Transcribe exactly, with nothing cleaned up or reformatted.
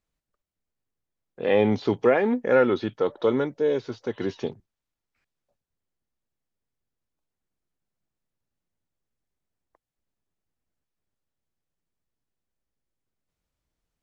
En su prime era Lucito, actualmente es este Christian.